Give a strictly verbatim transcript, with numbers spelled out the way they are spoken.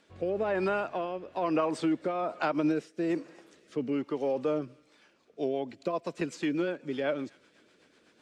På vegne av Arendalsuka, Amnesty, Forbrukerrådet og Datatilsynet vil jeg ønske